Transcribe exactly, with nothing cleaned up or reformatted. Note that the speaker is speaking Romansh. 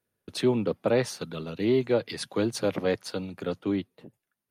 La secziun da pressa dalla Rega es quel servezzan gratuit.